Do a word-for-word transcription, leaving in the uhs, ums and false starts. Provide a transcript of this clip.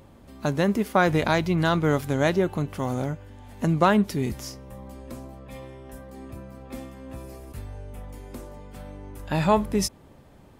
Identify the I D number of the radio controller and bind to it. I hope this